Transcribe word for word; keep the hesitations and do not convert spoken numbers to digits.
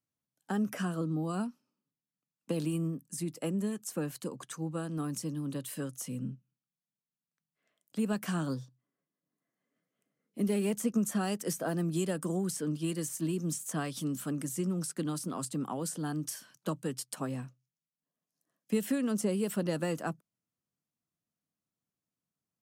An Karl Mohr, Berlin Südende, zwölfter Oktober neunzehnhundertvierzehn. Lieber Karl, in der jetzigen Zeit ist einem jeder Gruß und jedes Lebenszeichen von Gesinnungsgenossen aus dem Ausland doppelt teuer. Wir fühlen uns ja hier von der Welt ab.